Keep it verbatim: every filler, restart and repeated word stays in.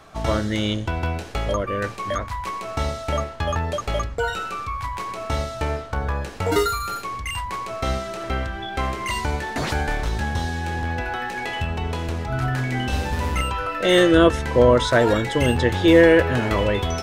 Bunny, order, milk. And of course I want to enter here. Uh, wait,